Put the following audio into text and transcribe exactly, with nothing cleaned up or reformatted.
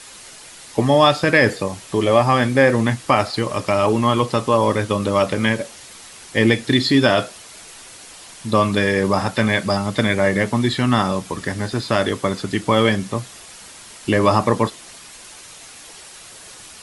¿Cómo va a ser eso? Tú le vas a vender un espacio a cada uno de los tatuadores donde va a tener electricidad, donde vas a tener, van a tener aire acondicionado porque es necesario para ese tipo de eventos. Le vas a proporcionar